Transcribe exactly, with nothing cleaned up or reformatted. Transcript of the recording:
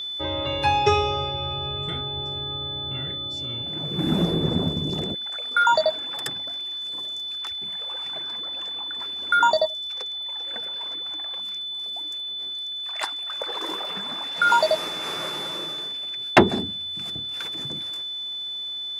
Okay. All right. So.